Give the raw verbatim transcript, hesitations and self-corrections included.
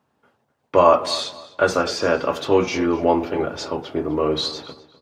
But, as I said, I've told you the one thing that has helped me the most.